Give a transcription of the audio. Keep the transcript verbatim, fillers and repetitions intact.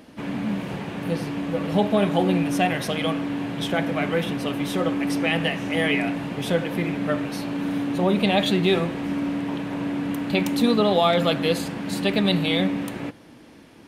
Because the whole point of holding in the center so you don't distract the vibration. So if you sort of expand that area, you're sort of defeating the purpose. So what you can actually do, take two little wires like this, stick them in here,